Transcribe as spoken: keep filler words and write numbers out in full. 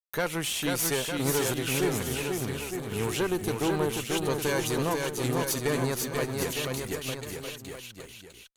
Кажущийся неразрешимым, неужели ты думаешь, что ты одинок и у тебя нет поддержки?